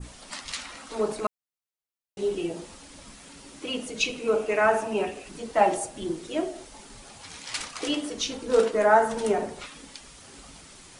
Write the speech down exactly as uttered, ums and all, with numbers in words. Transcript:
Вот, смотрите, тридцать четвёртый размер, деталь спинки, тридцать четвёртый размер,